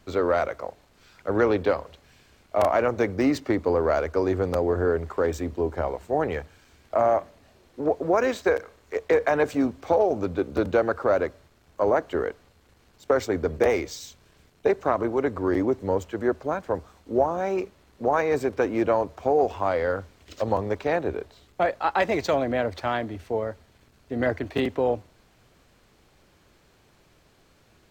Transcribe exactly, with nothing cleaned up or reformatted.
is a radical. I really don't. Uh, I don't think these people are radical, even though we're here in crazy blue California. Uh, wh what is the... And if you poll the, the Democratic electorate, especially the base, they probably would agree with most of your platform. Why, why is it that you don't poll higher among the candidates? I, I think it's only a matter of time before the American people